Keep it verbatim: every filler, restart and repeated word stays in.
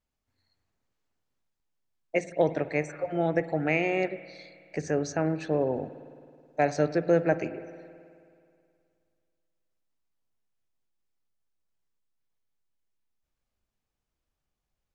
Es otro que es como de comer, que se usa mucho para hacer otro tipo de platillos.